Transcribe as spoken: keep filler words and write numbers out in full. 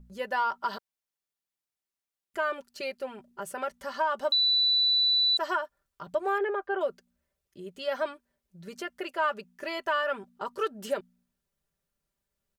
यदा अहं चीटिकां चेतुम् असमर्थः अभवम् सः अपमानम् अकरोत् इति अहं द्विचक्रिकाविक्रेतारम् अक्रुध्यम्।